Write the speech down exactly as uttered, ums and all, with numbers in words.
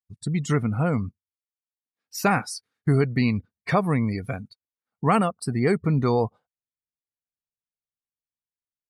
to be driven home. Sass, who had been covering the event, ran up to the open door